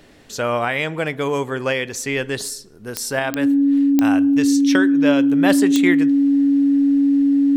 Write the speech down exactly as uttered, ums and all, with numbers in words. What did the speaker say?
So I am going to go over Laodicea this this Sabbath. Uh, this church, the the message here to